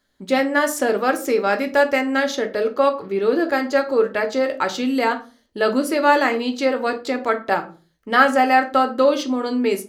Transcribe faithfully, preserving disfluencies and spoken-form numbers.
जेन्ना सर्व्हर सेवा दिता तेन्ना शटलकॉक विरोधकांच्या कोर्टाचेर आशिल्ल्या लघुसेवा लायनीचेर वचचें पडटा, ना जाल्यार तो दोश म्हणून मेजता.